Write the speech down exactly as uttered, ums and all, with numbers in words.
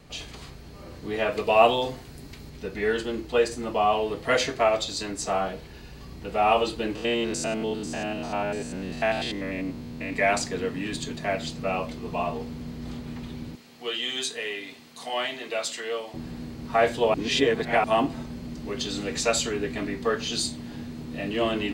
We have the bottle, the beer has been placed in the bottle, the pressure pouch is inside, the valve has been cleaned, assembled, sanitized, and the attaching ring and gasket are used to attach the valve to the bottle. We'll use a Coin Industrial high flow pump, which is an accessory that can be purchased, and you only need